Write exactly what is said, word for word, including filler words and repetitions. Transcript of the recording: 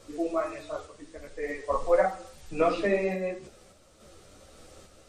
Guma en esas posiciones de por fuera. No sé